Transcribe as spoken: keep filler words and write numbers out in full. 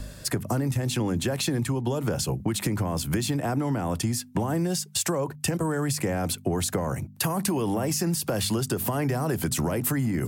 Risk of unintentional injection into a blood vessel, which can cause vision abnormalities, blindness, stroke, temporary scabs, or scarring. Talk to a licensed specialist to find out if it's right for you.